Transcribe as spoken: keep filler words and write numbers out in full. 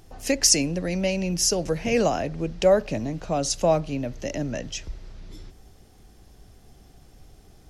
Fixing the remaining silver halide would darken and cause fogging of the image.